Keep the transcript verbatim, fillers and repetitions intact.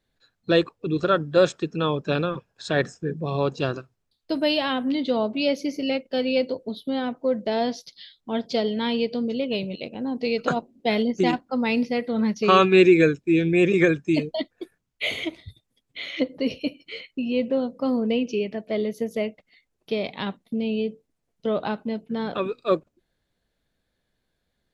Like दूसरा dust इतना होता है ना साइड्स पे, बहुत ज्यादा। तो भाई आपने जॉब ही ऐसी सिलेक्ट करी है तो उसमें आपको डस्ट और चलना ये तो मिलेगा ही मिलेगा ना, तो ये तो आप पहले से ठीक। आपका माइंड सेट होना हाँ, चाहिए। मेरी गलती है, मेरी गलती है। तो ये, ये तो आपका होना ही चाहिए था पहले से सेट, कि आपने ये प्रो, आपने अपना। अब, अब